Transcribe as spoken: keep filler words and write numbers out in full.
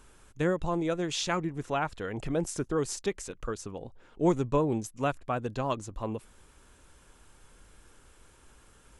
Thereupon the others shouted with laughter and commenced to throw sticks at Percival, or the bones left by the dogs upon the